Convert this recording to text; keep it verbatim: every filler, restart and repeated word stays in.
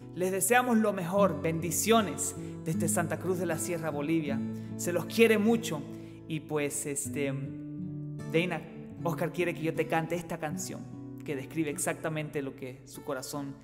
Les deseamos lo mejor, bendiciones desde Santa Cruz de la Sierra, Bolivia. Se los quiere mucho y pues este, Deina, Oscar quiere que yo te cante esta canción que describe exactamente lo que su corazón